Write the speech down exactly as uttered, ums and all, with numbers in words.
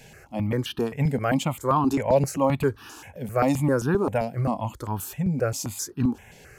ein Mensch, der in Gemeinschaft war. Und die Ordensleute weisen ja selber da immer auch darauf hin, dass es im